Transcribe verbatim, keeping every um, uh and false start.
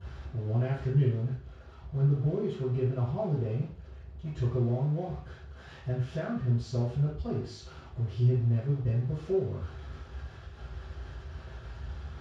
One afternoon, when the boys were given a holiday, he took a long walk and found himself in a place where he had never been before.